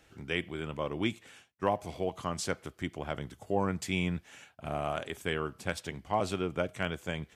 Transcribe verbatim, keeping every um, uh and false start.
date within about a week. Drop the whole concept of people having to quarantine uh, if they are testing positive, that kind of thing.